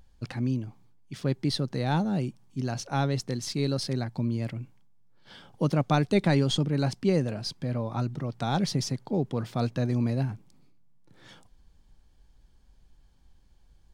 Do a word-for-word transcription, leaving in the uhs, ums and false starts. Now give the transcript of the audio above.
el camino, y fue pisoteada y, y las aves del cielo se la comieron. Otra parte cayó sobre las piedras, pero al brotar se secó por falta de humedad.